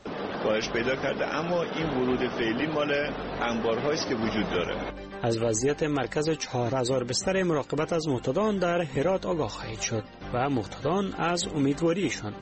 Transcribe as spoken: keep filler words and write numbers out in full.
کاهش پیدا کرده، اما این ورود فعلی مال انبارهاییست که وجود داره. از وضعیت مرکز چهار هزار بستر مراقبت از معتادان در هرات آگاه خواهید شد و معتادان از امیدواریشان